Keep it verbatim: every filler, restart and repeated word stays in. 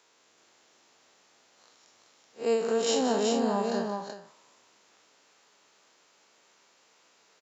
Переключи на три ноты.